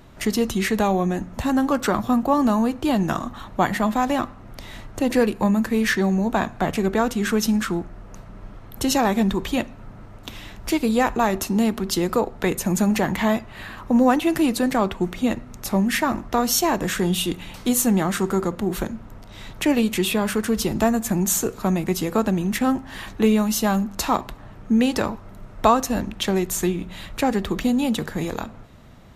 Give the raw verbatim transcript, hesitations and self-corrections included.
直接提示到我们它能够转换光能为电能，晚上发亮。在这里我们可以使用模板把这个标题说清楚。接下来看图片，这个 YADLIGHT 内部结构被层层展开，我们完全可以遵照图片从上到下的顺序依次描述各个部分。这里只需要说出简单的层次和每个结构的名称，利用像 top、middle、bottom 这类词语照着图片念就可以了。